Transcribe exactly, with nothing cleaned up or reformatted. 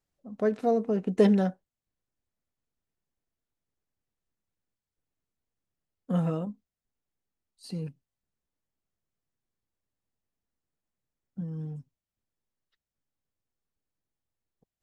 Pode falar, pode terminar. Aham, sim. Hum.